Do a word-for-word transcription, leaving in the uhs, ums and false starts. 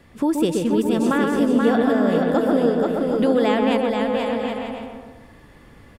ผู้เสียชีวิตเนี่ยมากขึ้นเยอะเลยก็คือดูแล้วเนี่ย